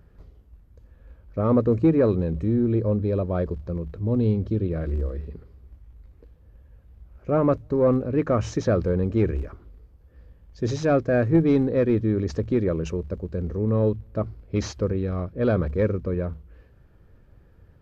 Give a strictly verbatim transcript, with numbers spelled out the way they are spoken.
Raamatun kirjallinen tyyli on vielä vaikuttanut moniin kirjailijoihin. Raamattu on rikas sisältöinen kirja. Se sisältää hyvin erityylistä kirjallisuutta, kuten runoutta, historiaa, elämäkertoja,